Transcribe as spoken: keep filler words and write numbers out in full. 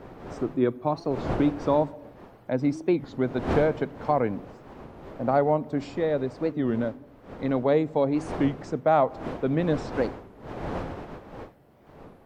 that the apostle speaks of as he speaks with the church at Corinth. And I want to share this with you in a, in a way, for he speaks about the ministry.